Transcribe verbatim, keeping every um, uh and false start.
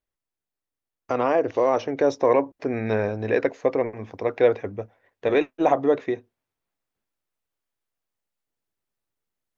انا عارف، اه عشان كده استغربت ان ان لقيتك في فتره من الفترات كده بتحبها. طب ايه اللي حببك فيها؟